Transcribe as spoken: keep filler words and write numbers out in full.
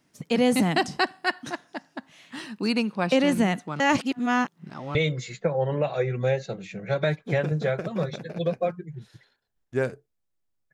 It isn't. Leading question. It isn't. No one... Neymiş işte onunla ayırmaya çalışıyorum. Ya belki kendince haklı ama işte o da farklı bir şey. Ya